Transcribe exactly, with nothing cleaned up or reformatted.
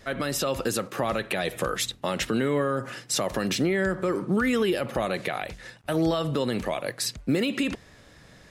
I describe myself as a product guy first, entrepreneur, software engineer, but really a product guy. I love building products. Many people